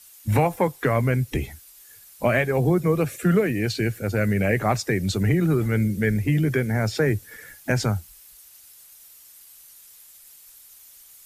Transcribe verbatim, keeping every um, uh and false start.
Hvorfor gør man det? Og er det overhovedet noget, der fylder i S F? Altså, jeg mener ikke retsstaten som helhed, men, men hele den her sag. Altså,